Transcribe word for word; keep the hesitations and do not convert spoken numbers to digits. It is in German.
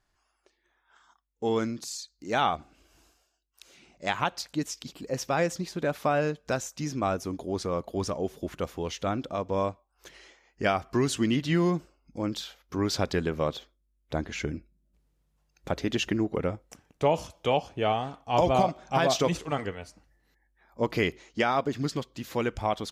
Und ja, er hat jetzt, ich, es war jetzt nicht so der Fall, dass diesmal so ein großer, großer Aufruf davor stand, aber ja, Bruce, we need you, und Bruce hat delivered. Dankeschön. Pathetisch genug, oder? Doch, doch, ja, aber, oh, komm, halt, aber stopp. Nicht unangemessen. Okay, ja, aber ich muss noch die volle Pathos